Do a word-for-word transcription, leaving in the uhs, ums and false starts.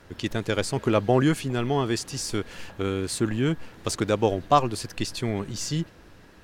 qui est intéressant que la banlieue finalement investisse euh, ce lieu, parce que d'abord on parle de cette question ici,